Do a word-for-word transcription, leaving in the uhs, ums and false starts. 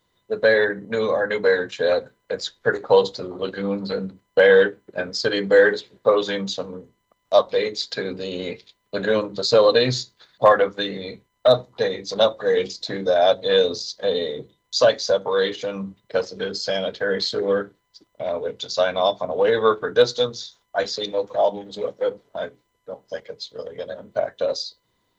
the Bayard, new, our new Bayard shed. It's pretty close to the lagoons and Bayard, and the city of Bayard is proposing some updates to the lagoon facilities. Part of the updates and upgrades to that is a site separation because it is sanitary sewer. Uh, we have to sign off on a waiver for distance. I see no problems with it. I don't think it's really going to impact us.